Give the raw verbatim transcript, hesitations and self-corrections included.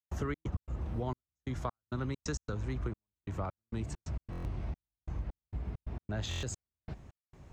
three point one two five millimeters, so three point one two five millimeters. And that's just